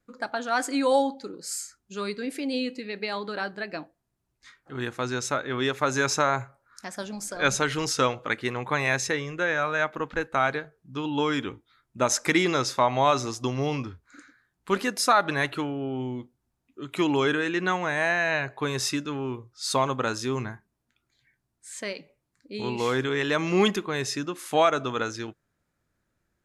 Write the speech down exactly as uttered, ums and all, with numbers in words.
Tapajós e outros, Joio do Infinito e V B A O Dourado Dragão. Eu ia fazer essa, eu ia fazer essa, essa junção. Essa junção. Para quem não conhece ainda, ela é a proprietária do Loiro, das crinas famosas do mundo. Porque tu sabe, né, que o, que o Loiro ele não é conhecido só no Brasil, né? Sei. Ixi. O Loiro ele é muito conhecido fora do Brasil.